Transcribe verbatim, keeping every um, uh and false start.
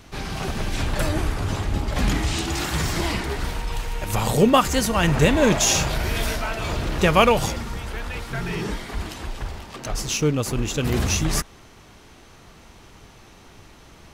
Warum macht er so einen Damage? Der war doch... Das ist schön, dass du nicht daneben schießt.